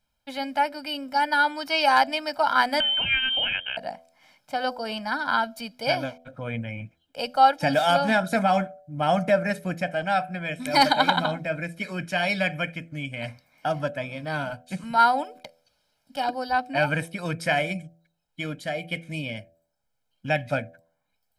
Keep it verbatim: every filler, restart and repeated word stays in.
था क्योंकि इनका नाम मुझे याद नहीं, मेरे को आनंद आ रहा है। चलो कोई ना, आप जीते। चलो कोई नहीं, एक और चलो। आपने हमसे माउंट माउंट एवरेस्ट पूछा था ना आपने मेरे से। बताइए माउंट एवरेस्ट की ऊंचाई लगभग कितनी है? अब बताइए ना। माउंट क्या बोला आपने? एवरेस्ट की ऊंचाई की ऊंचाई कितनी है लगभग?